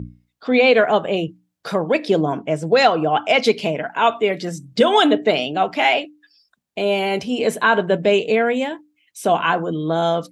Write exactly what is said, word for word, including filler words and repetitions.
creator of a curriculum as well, y'all, educator out there just doing the thing, okay? And he is out of the Bay Area. So I would love